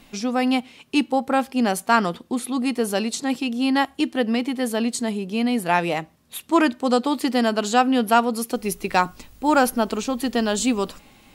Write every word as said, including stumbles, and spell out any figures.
жување и поправки на станот, услугите за лична хигиена и предметите за лична хигиена и здравје. Според податоците на Државниот завод за статистика, пораст на трошоците на живот